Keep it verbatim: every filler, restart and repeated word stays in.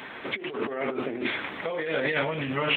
People for other things. Oh, yeah, yeah, when you rush